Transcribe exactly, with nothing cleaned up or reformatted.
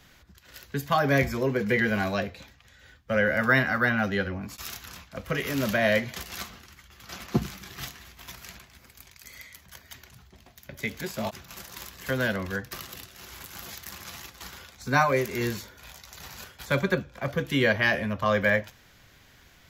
This poly bag is a little bit bigger than I like, but I, I ran I ran out of the other ones. I put it in the bag. I take this off, turn that over. So now it is. So I put the I put the uh, hat in the poly bag.